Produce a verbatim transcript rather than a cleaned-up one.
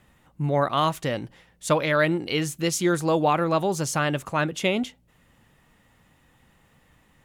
more often. So, Aaron, is this year's low water levels a sign of climate change?